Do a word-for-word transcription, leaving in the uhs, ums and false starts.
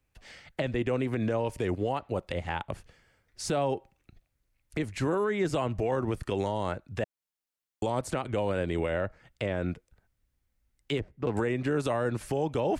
and they don't even know if they want what they have. So if Drury is on board with Gallant, then Gallant's not going anywhere. And if the Rangers are in full go